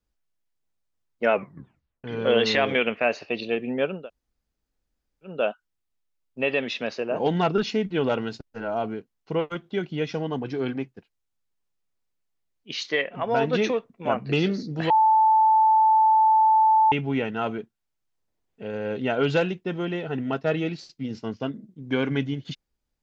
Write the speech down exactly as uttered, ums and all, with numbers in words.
Ya e, şey Ee, yapmıyorum, felsefecileri bilmiyorum da. Bilmiyorum da. Ne demiş mesela? Onlar da şey diyorlar mesela abi. Freud diyor ki yaşamın amacı ölmektir. İşte ama o da Bence çok ya mantıksız. benim bu şey bu yani abi. Ee, ya özellikle böyle hani materyalist bir insansan görmediğin